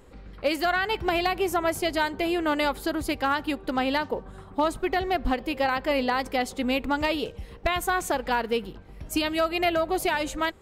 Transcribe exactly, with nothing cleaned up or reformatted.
इस दौरान एक महिला की समस्या जानते ही उन्होंने अफसरों से कहा कि उक्त महिला को हॉस्पिटल में भर्ती कराकर इलाज का एस्टीमेट मंगाइए, पैसा सरकार देगी। सीएम योगी ने लोगों से आयुष्मान